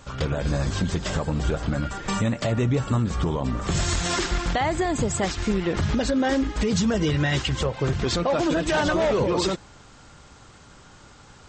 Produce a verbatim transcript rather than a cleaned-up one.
Kütlələrlə, kimsə kitabını düzəltməni. Yəni, ədəbiyyatla biz dolanmırıq. Bəzənsə səs küylür. Məsələn, mənim vecimə deyil, mənim kimsə oxuyur. Oxumusa canımı oxuyur.